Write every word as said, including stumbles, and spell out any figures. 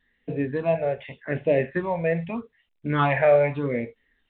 Desde la noche hasta este momento no ha dejado de llover.